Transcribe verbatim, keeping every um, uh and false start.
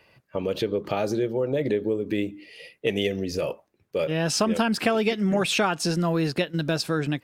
How much of a positive or negative will it be in the end result? But yeah, sometimes you know, Kelly getting more shots isn't always getting the best version of